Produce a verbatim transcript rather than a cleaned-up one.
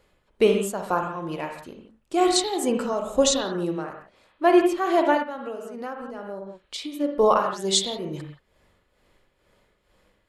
به این سفرها می رفتیم. گرچه از این کار خوشم می اومد، ولی ته قلبم راضی نبودم و چیز با ارزشتری می